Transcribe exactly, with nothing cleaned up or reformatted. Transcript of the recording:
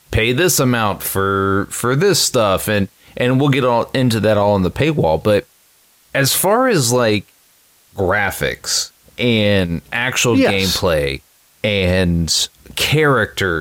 pay this amount for for this stuff, and and we'll get all into that all in the paywall. But as far as like graphics and actual yes. gameplay and character